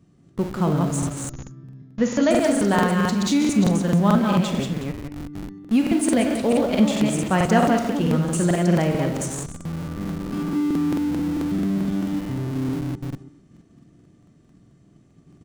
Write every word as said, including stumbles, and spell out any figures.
Book costs. The selectors allow you to choose more than one entry. You can select all entries by double-clicking on the selector labels.